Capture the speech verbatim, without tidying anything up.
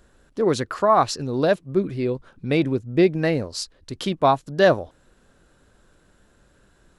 There was a cross in the left boot heel made with big nails to keep off the devil.